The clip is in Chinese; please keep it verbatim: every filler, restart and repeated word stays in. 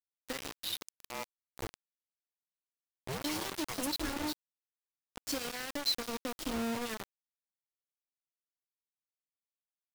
平常解压的时候会听音乐。